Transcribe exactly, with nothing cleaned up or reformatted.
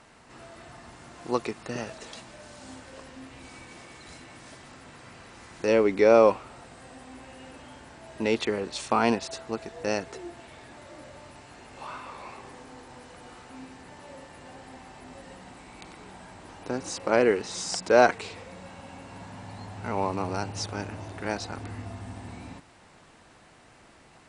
Look at that. There we go. Nature at its finest. Look at that. Wow. That spider is stuck. Oh well, no, that's spider. Grasshopper.